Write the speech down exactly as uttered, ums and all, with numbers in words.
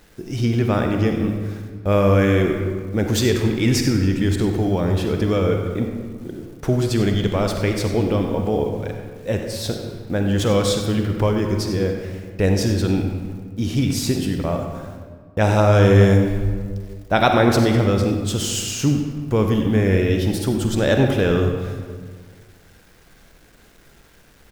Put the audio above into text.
hele vejen igennem. Og øh, man kunne se, at hun elskede virkelig at stå på orange, og det var en positiv energi, der bare spredte sig rundt om, og hvor at man jo så også selvfølgelig blev påvirket til at danse sådan i helt sindssyg grad. Jeg har, øh, der er ret mange, som ikke har været sådan, så super vild med hendes to tusind atten-plade.